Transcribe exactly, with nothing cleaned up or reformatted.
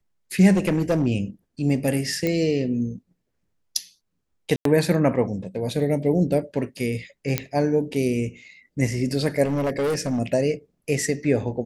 Fíjate que a mí también, y me parece mm, que te voy a hacer una pregunta, te voy a hacer una pregunta porque es algo que necesito sacarme de la cabeza, matar e- ese piojo,